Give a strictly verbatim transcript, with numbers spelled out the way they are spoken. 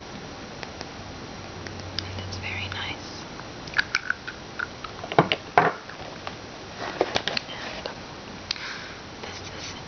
It's very nice. And this is